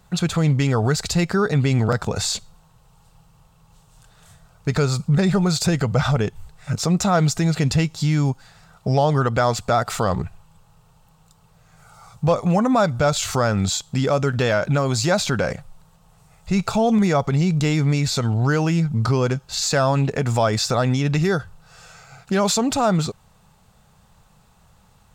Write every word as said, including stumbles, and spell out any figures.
between being a risk taker and being reckless. Because make no mistake about it, sometimes things can take you longer to bounce back from. But one of my best friends the other day, no, it was yesterday, he called me up and he gave me some really good, sound advice that I needed to hear. You know, sometimes